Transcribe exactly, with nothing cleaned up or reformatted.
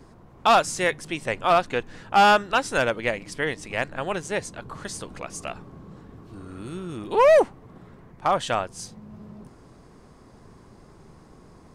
Oh, that's the X P thing. Oh, that's good. Um, nice to know that we're getting experience again. And what is this? A crystal cluster. Ooh. Ooh! Power shards.